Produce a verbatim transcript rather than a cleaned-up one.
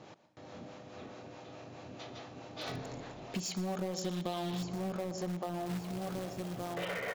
письмо розенбаум, письмо розенбаум, письмо розенбаум.